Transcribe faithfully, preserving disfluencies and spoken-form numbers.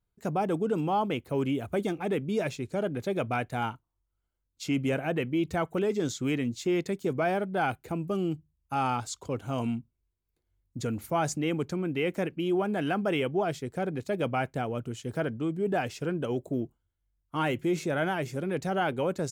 suka ba da gudunmawa mai kauri a fagen adabi a shekarar da ta gabata. Cibiyar adabi ta kwalejin Sweden ce take bayar da kambun a Stockholm. Jon Fosse ne mutumin da ya karɓi wannan lambar yabo a shekarar da ta gabata, wato shekarar dubu biyu da ashirin da uku. An haife shi ranar ashirin da tara ga watan